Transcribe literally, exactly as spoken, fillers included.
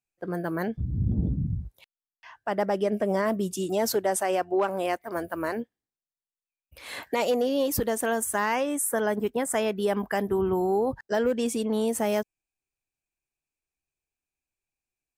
teman-teman. Pada bagian tengah bijinya sudah saya buang ya teman-teman. Nah, ini sudah selesai. Selanjutnya saya diamkan dulu. Lalu di sini saya